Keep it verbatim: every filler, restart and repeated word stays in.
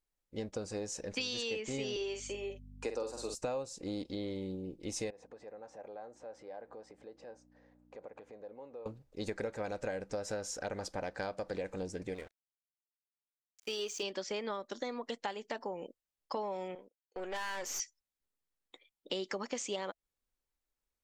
Y entonces, entonces Sí, disquetín, sí, sí. que todos asustados y, y, y se, se pusieron a hacer lanzas y arcos y flechas, que porque el fin del mundo. Y yo creo que van a traer todas esas armas para acá para pelear con los del Junior. Sí, sí, entonces nosotros tenemos que estar lista con, con unas, eh, ¿cómo es que se llama?